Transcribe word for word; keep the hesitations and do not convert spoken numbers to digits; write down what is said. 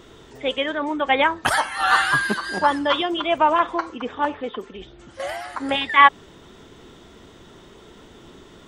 Se quedó todo el mundo callado. Cuando yo miré para abajo y dije, ¡ay, Jesucristo! Me tapé.